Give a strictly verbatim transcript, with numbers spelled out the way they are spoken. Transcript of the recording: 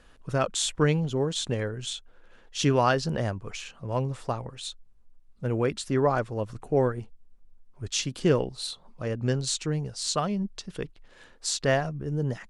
Without springs or snares, she lies in ambush among the flowers and awaits the arrival of the quarry, which she kills by administering a scientific stab in the neck.